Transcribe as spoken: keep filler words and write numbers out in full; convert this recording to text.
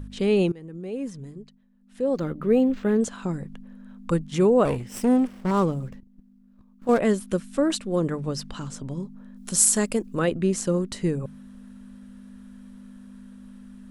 Shame and amazement filled our green friend's heart, but joy soon followed. For as the first wonder was possible, the second might be so too.